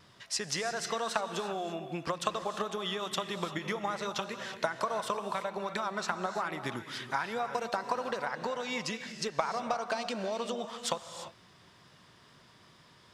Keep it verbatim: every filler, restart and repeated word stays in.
से जीआरएस कर जो प्रच्छद पटर जो ये अच्छा वीडियो महाशय अच्छा तांकर असल मुखाटा को आम सामना को आनीलु आनिबा परे तांकर गोटे राग रही जे बारंबार कहीं मोर जो